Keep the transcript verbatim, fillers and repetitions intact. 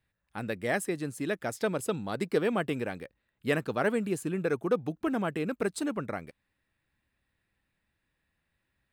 அந்த case ஏஜென்ஸில customers மதிக்கவே மாட்டேங்கிறாங்க, எனக்கு வர வேண்டிய சிலிண்டர கூட புக் பண்ண மாட்டேன்னு பிரச்சனை பண்றாங்க.